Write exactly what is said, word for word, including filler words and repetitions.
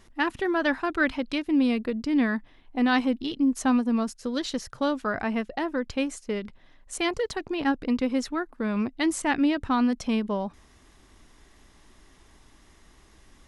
After Mother Hubbard had given me a good dinner, and I had eaten some of the most delicious clover I have ever tasted, Santa took me up into his workroom and sat me upon the table.